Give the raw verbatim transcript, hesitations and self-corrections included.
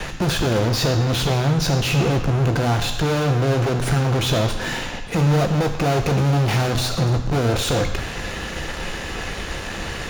"This way," said Miss Lawrence, and she opened the glass door. Mildred found herself in what looked like an eating house of the poor sort.